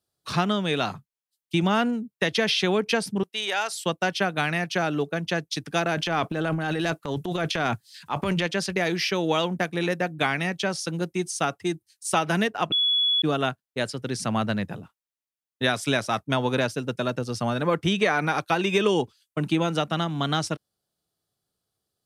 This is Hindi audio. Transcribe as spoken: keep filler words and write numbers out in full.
खाणं मेला. किमान त्याच्या शेवटच्या स्मृती या स्वतःच्या गाण्याच्या, लोकांच्या चित्काराच्या, आपल्याला मिळालेल्या कौतुकाच्या, आपण ज्याच्यासाठी आयुष्य वळवून टाकलेल्या त्या गाण्याच्या संगतीत, साथीत, साधनेत आपल्या आला, याचं तरी समाधान आहे त्याला. म्हणजे असल्यास आत्म्या वगैरे असेल तर त्याला त्याचं समाधान आहे. ठीक आहे, अकाली गेलो, पण किमान जाताना मनासारखं